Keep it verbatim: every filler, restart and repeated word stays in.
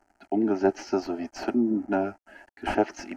umgesetzte sowie zündende Geschäftsidee